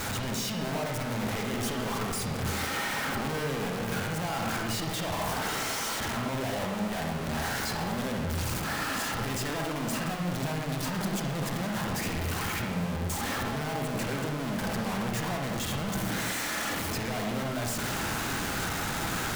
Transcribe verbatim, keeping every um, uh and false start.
저는 십오만 원 상당의 대게를 쏘도록 하겠습니다. 오늘 항상 가기 싫죠? 방법이 아예 없는 게 아닙니다. 자, 오늘은 어떻게 제가 좀 사장님, 부장님 좀 선택 좀 해드리면 어떻게 음, 오늘 하루 좀 결국 같은 마음을 휴가 내고 싶어요? 제가 이런 말씀